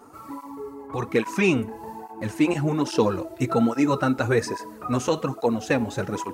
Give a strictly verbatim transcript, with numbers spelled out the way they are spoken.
Porque el fin, el fin es uno solo. Y como digo tantas veces, nosotros conocemos el resultado.